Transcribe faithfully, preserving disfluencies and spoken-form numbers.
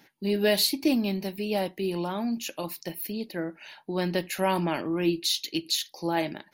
We were sitting in the V I P lounge of the theatre when the drama reached its climax.